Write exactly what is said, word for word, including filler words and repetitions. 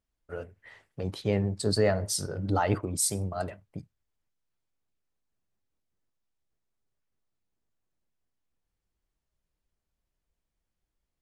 人，每天就这样子来回新马两地。